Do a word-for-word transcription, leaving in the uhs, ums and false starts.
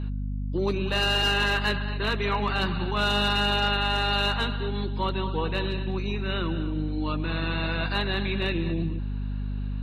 قل لا أتبع أهواءكم قد ضللت إذا وما أنا من المهتدين